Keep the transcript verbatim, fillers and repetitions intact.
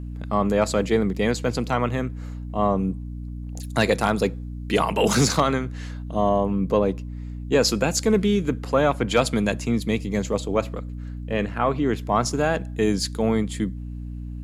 Um, they also had Jalen McDaniels spend some time on him. Um, like at times, like Biyombo was on him. Um, but like, yeah, so that's going to be the playoff adjustment that teams make against Russell Westbrook. And how he responds to that is going to